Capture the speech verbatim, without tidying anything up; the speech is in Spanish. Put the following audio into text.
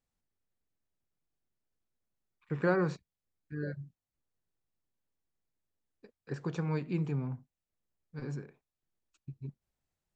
Pero claro, sí, eh, escucha muy íntimo. Es- sí,